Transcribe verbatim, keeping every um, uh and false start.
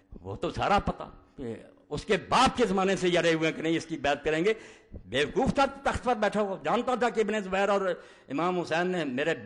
वो तो सारा पता, उसके बाप के जमाने से डरे हुए कि नहीं इसकी बैत करेंगे। बेवकूफ था, तख्त पर बैठा हुआ, जानता था कि इब्न ज़ुबैर और इमाम हुसैन ने मेरे